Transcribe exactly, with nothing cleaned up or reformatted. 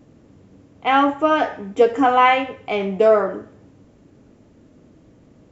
Alferd Jacalyn and Derl